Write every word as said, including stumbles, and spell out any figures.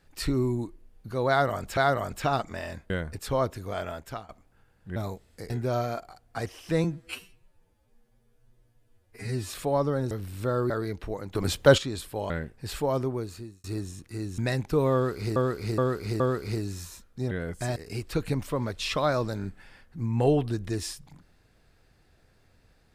to go out on out on top, man. Yeah. It's hard to go out on top. Yeah. No, and uh, I think his father and his are very, very important to him, especially his father. Right. His father was his his his mentor, his his his, his you know, yes. He took him from a child and molded this